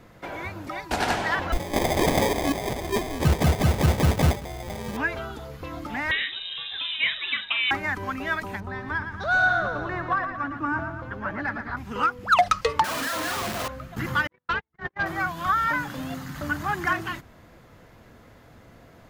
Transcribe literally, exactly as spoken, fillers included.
เฮ้ยแม่ไอ้เนี่ยตัวนี้มันแข็งแรงมากเราต้องรีบว่ายไปก่อนดีกว่าจังหวะนี้แหละมันกำลังเผลอเร็วเร็วเร็วรีบไปเร็วเร็วมันพ่นใหญ่ใส่